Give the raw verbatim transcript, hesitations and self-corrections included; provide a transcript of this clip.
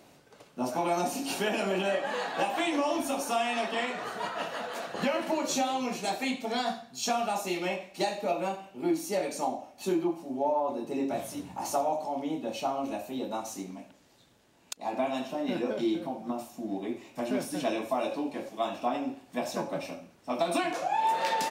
Non, c'est pas vraiment ce qu'il fait, là, mais je... La fille monte sur scène, OK? Il y a un pot de change, la fille prend du change dans ses mains, puis Alcoran réussit avec son pseudo-pouvoir de télépathie à savoir combien de change la fille a dans ses mains. Et Albert Einstein est là et il est complètement fourré. Fait que je me suis dit que j'allais vous faire le tour que pour Einstein, version cochonne. Ça entendu?